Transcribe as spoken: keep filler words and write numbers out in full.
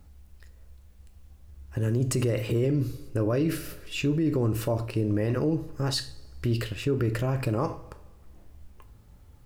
And I need to get home. The wife, she'll be going fucking mental. That's be, she'll be cracking up.